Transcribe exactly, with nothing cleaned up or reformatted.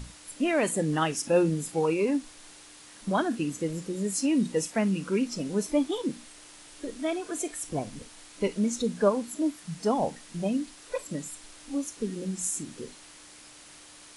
Here are some nice bones for you." One of these visitors assumed this friendly greeting was for him, but then it was explained that Mister Goldsmith's dog, named Christmas, was feeling seedy.